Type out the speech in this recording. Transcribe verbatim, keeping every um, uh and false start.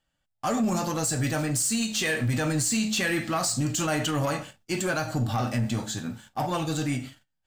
আৰু মোৰ হাতত আছে vitamin C vitamin C cherry plus নিউট্ৰেলাইটৰ হয় এটো এটা খুব ভাল এন্টিঅক্সিডেন্ট আপোনালোকে যদি